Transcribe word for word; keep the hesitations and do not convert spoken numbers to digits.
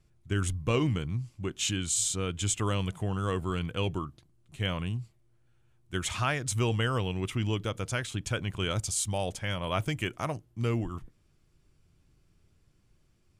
There's Bowman, which is uh, just around the corner over in Elbert County. There's Hyattsville, Maryland, which we looked up. That's actually technically that's a small town. I think it. I don't know where.